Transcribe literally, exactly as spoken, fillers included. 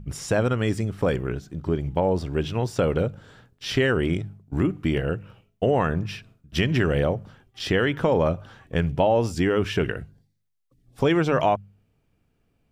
in seven amazing flavors, including Ball's Original Soda, Cherry, Root Beer, Orange, Ginger Ale, Cherry Cola, and Ball's Zero Sugar. Flavors are off.